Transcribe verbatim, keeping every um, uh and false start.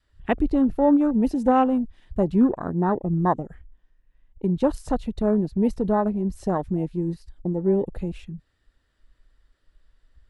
Happy to inform you, Missus Darling, that you are now a mother. In just such a tone as Mister Darling himself may have used on the real occasion.